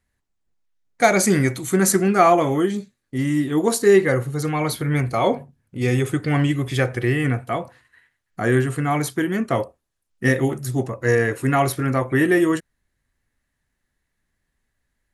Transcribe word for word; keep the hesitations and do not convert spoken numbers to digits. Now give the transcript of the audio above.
Cara, assim, eu tô- fui na segunda aula hoje e eu gostei, cara. Eu fui fazer uma aula experimental e aí eu fui com um amigo que já treina e tal. Aí hoje eu fui na aula experimental. É, eu- desculpa, é, fui na aula experimental com ele e hoje